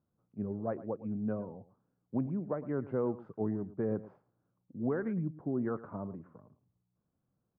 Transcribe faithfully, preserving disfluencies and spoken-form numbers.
you know, write what you know. When you write your jokes or your bits, where do you pull your comedy from?